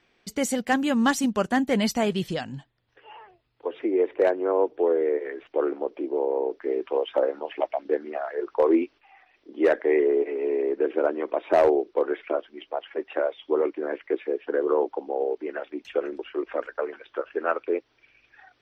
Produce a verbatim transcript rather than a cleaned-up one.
Este es el cambio más importante en esta edición. Pues sí, este año, pues por el motivo que todos sabemos, la pandemia, el COVID, ya que desde el año pasado, por estas mismas fechas, fue la última vez que se celebró, como bien has dicho, en el Museo del Ferrocarril Estación Arte,